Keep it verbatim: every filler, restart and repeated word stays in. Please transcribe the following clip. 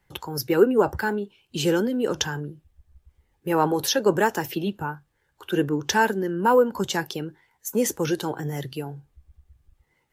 z białymi łapkami i zielonymi oczami. Miała młodszego brata Filipa, który był czarnym, małym kociakiem z niespożytą energią.